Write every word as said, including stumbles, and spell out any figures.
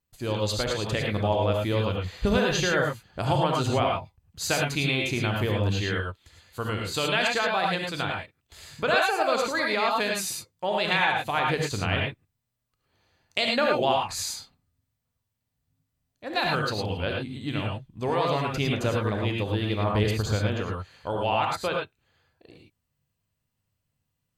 field, especially taking the ball to left field. And he'll hit a share of home runs as well. seventeen, eighteen I'm feeling this year for Moose. So nice job by him tonight. But outside of those three, the offense only had five hits tonight. And no walks. And that hurts a little bit. You know, the Royals aren't a team that's ever going to lead the league in on-base percentage or, or walks, but